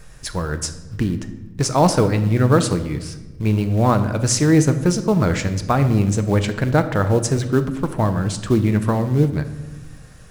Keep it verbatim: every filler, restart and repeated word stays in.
These words, beat, is also in universal use, meaning one of a series of physical motions by means of which a conductor holds his group of performers to a uniform movement.